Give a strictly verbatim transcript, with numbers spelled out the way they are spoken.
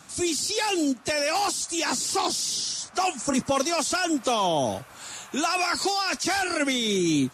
Oficiante de hostias sos, Dumfries, por Dios santo. La bajó a Cherby.